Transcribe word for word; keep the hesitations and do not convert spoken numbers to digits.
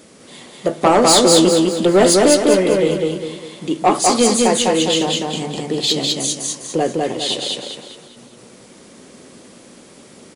The pulse rate, the respiratory rate, the oxygen saturation, and the patient's blood pressure.